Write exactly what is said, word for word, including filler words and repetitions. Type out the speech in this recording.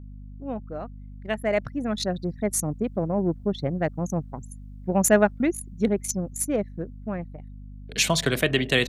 ou encore grâce à la prise en charge des frais de santé pendant vos prochaines vacances en France. Pour en savoir plus, direction c f e point f r. Je pense que le fait d'habiter à l'étranger